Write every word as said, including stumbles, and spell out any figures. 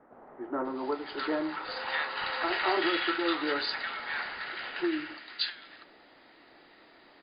He's no longer with us again. Andres Segovia, he